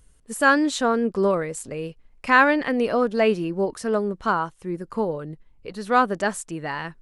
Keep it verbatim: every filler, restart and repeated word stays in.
The sun shone gloriously. Karen and the old lady walked along the path through the corn. It was rather dusty there.